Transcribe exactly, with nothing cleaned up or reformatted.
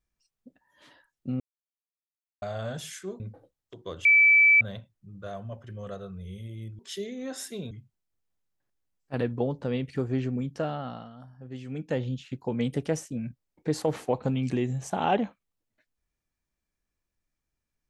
Acho que tu pode, né, dar uma aprimorada nele. Que assim, Cara, é bom também porque eu vejo muita, eu vejo muita gente que comenta que assim, o pessoal foca no inglês nessa área,